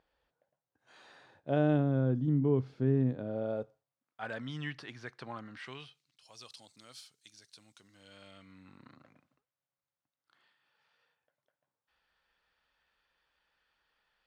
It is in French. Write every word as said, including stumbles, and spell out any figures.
Heu, Limbo fait, heu À la minute, exactement la même chose. trois heures trente-neuf, exactement comme... Euh...